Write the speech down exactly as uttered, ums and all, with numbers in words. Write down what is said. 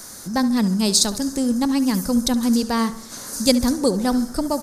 ban hành ngày sáu tháng tư năm hai nghìn không trăm hai mươi ba. Danh thắng Bửu Long không bao